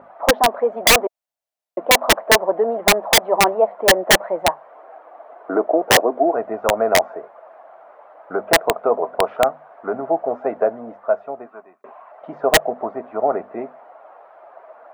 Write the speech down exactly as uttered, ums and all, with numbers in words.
Prochain président le quatre octobre deux mille vingt-trois durant l'I F T M Tapresa. Le compte à rebours est désormais lancé. Le quatre octobre prochain, le nouveau conseil d'administration des E D C, qui sera composé durant l'été,